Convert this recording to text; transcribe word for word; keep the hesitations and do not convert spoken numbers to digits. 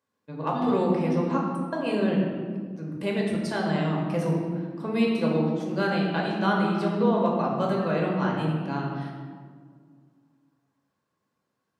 그리고 앞으로 계속 확장을 그 되면 좋잖아요. 계속 커뮤니티가 뭐 중간에 '아 이 나는 이 정도만 받고 안 받을 거야.' 이런 거 아니니까.